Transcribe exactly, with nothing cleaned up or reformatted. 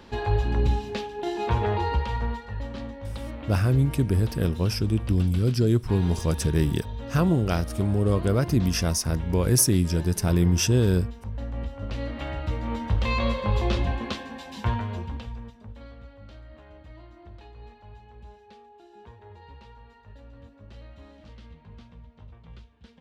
و همین که بهت القا شده دنیا جای پر مخاطره ایه. همونقدر که مراقبت بیش از حد باعث ایجاد تله میشه،